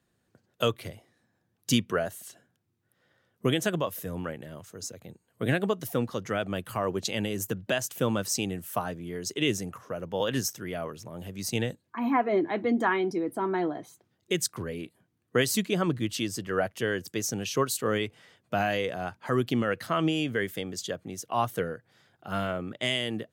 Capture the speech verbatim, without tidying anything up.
Okay, deep breath. We're going to talk about film right now for a second. We're going to talk about the film called Drive My Car, which, Anna, is the best film I've seen in five years. It is incredible. It is three hours long. Have you seen it? I haven't. I've been dying to. It's on my list. It's great. Ryosuke Hamaguchi is the director. It's based on a short story by uh, Haruki Murakami, very famous Japanese author. Um, and